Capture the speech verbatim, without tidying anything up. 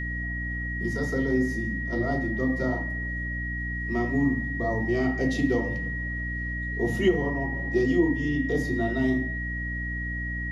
His Excellency Alhaji Doctor Mahmoud Bawumia Echidom. Ofri hono ya yubi esinanai